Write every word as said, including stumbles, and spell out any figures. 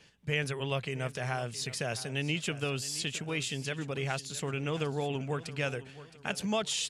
bands that were lucky enough to have success. And in each of those situations, everybody has to sort of know their role and work together. That's much